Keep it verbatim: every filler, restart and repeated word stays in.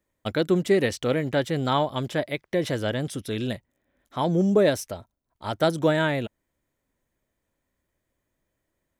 म्हाका तुमचे रेस्टॉरंटाचें नांव आमच्या एकट्या शेजाऱ्यान सुचयल्लें. हांव मुंबय आसतां, आतांच गोंयां आयलां.